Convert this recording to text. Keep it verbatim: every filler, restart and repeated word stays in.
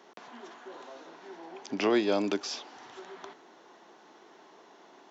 джой яндекс